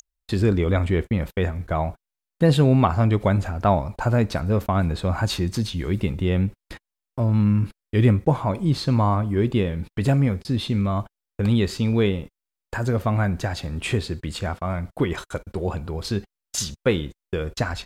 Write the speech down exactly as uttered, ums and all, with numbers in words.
其实这个流量就会变得非常高。但是我马上就观察到他在讲这个方案的时候，他其实自己有一点点嗯，有点不好意思吗？有一点比较没有自信吗？可能也是因为他这个方案价钱确实比其他方案贵很多很多，是几倍的价钱